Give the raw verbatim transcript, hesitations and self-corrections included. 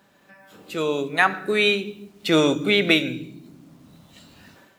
trừ nham quy trừ quy bình